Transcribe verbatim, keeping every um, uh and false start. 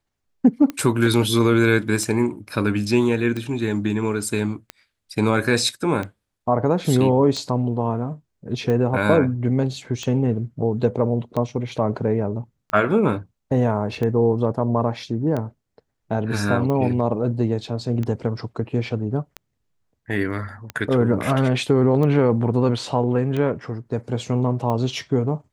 Çok lüzumsuz olabilir, evet. Bir de senin kalabileceğin yerleri düşününce hem benim orası hem senin o arkadaş çıktı mı? Arkadaşım Şey, yo İstanbul'da hala. E, Şeyde hatta ha, dün ben Hüseyin'leydim. O deprem olduktan sonra işte Ankara'ya geldi. harbi mi? E ya şeyde o zaten Maraşlıydı ya. Ha, Erbistan'da okey. onlar da geçen seneki depremi çok kötü yaşadıydı. Eyvah, o kötü Öyle olmuş. aynen işte öyle olunca burada da bir sallayınca çocuk depresyondan taze çıkıyordu.